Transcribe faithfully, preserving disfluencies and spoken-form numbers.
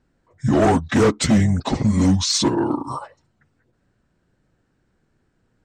You're getting closer.